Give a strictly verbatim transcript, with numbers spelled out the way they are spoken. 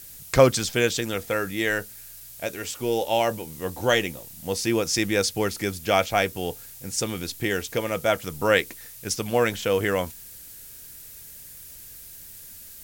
coaches finishing their third year at their school are, but we're grading them. We'll see what C B S Sports gives Josh Heupel and some of his peers. Coming up after the break, it's the morning show here on